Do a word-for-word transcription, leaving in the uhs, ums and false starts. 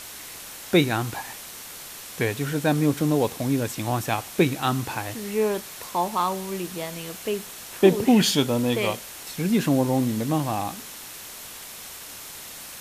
被安排。对，就是在没有征得我同意的情况下被安排，就是桃花坞里边那个被被 push 的那个，实际生活中你没办法